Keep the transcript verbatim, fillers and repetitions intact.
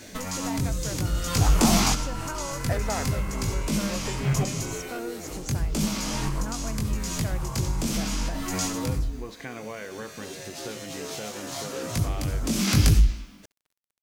Back up for a moment. So how old and Barbara were exposed to science? Not when you started doing stuff, but... Well, that was kind of why I referenced the seventy-seven, seventy-five.